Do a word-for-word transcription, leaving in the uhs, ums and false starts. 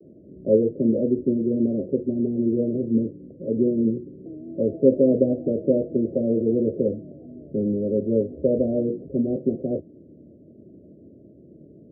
I will come to everything again. I will put my mind again. Again, I sit there back to that track inside of the little kid. And I drove twelve hours to come off my house.